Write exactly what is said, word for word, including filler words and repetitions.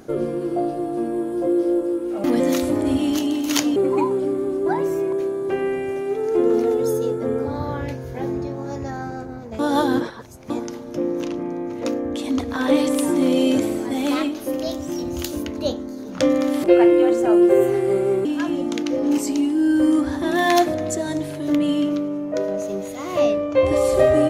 You have done for me. What's inside?